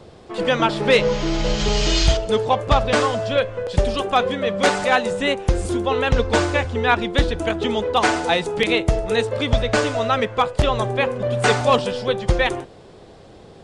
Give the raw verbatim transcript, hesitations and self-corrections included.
qui vient m'achever. Je ne crois pas vraiment en Dieu, j'ai toujours pas vu mes vœux se réaliser. C'est souvent même le contraire qui m'est arrivé, j'ai perdu mon temps à espérer. Mon esprit vous écrit, mon âme est partie en enfer pour toutes ces fois où je jouais du fer.